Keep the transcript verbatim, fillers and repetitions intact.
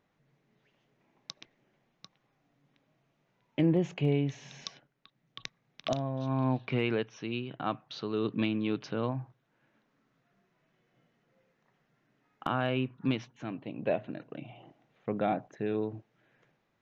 In this case, uh, okay, let's see, absolute main util. I missed something, definitely. Forgot to